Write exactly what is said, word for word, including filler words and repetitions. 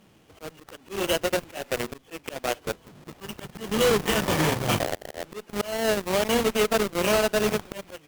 Confuse हो जाते थे हम क्या करें, उससे क्या बात कर सकते। मैं वो नहीं मुझे एक बार बोला रहा था, लेकिन